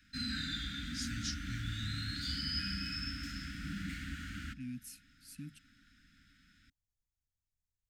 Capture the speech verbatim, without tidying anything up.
Evet, seç.